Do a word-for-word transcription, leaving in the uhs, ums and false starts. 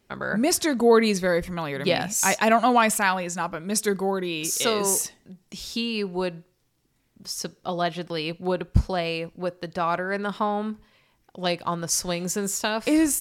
remember. Mister Gordy is very familiar to yes. me. I, I don't know why Sally is not, but Mister Gordy so is. So he would so allegedly would play with the daughter in the home, like on the swings and stuff. Is